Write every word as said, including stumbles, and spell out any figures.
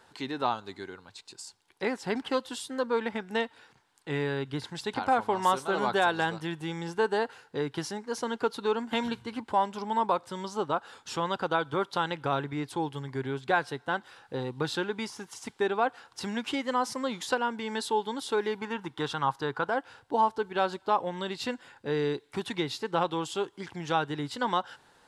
de daha önde görüyorum açıkçası. Evet, hem kağıt üstünde böyle hem de Ee, geçmişteki performanslarını değerlendirdiğimizde de e, kesinlikle sana katılıyorum. Hem ligdeki puan durumuna baktığımızda da şu ana kadar dört tane galibiyeti olduğunu görüyoruz. Gerçekten e, başarılı bir istatistikleri var. Team Liquide'in aslında yükselen bir ivmesi olduğunu söyleyebilirdik geçen haftaya kadar. Bu hafta birazcık daha onlar için e, kötü geçti. Daha doğrusu ilk mücadele için ama